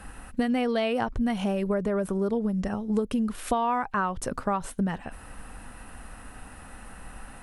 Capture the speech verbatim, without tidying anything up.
Then they lay up in the hay where there was a little window looking far out across the meadow.